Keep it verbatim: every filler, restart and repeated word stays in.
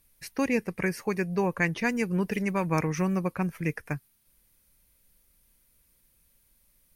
В истории это происходит до окончания внутреннего вооруженного конфликта.